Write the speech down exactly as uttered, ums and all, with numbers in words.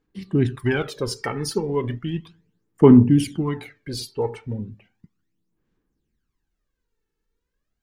Sie durchquert das ganze Ruhrgebiet von Duisburg bis Dortmund.